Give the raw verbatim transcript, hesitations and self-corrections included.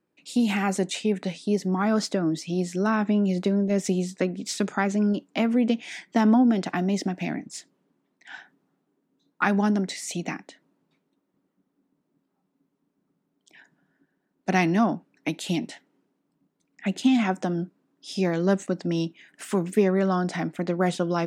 he has achieved his milestones. He's laughing, he's doing this, he's like surprising me every day. That moment, I miss my parents. I want them to see that. But I know I can't. I can't have them here live with me for a very long time, for the rest of life,